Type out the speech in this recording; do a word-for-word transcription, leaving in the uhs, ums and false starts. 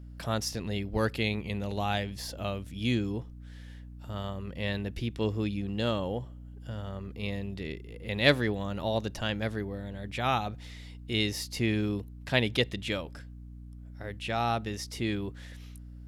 constantly working in the lives of you um, and the people who you know um, and and everyone all the time, everywhere. And our job is to kind of get the joke. Our job is to